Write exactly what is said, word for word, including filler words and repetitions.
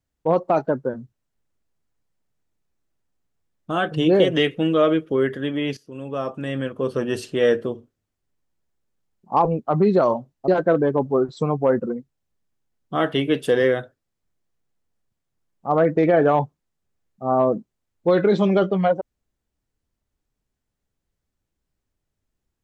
बहुत ताकत है। हाँ ठीक समझे। है, देखूंगा अभी पोएट्री भी सुनूंगा, आपने मेरे को सजेस्ट किया है तो। आप अभी जाओ, क्या कर देखो, पो, सुनो पोइट्री। हाँ ठीक है, चलेगा। हाँ भाई ठीक है, जाओ। पोइट्री सुनकर तो मैं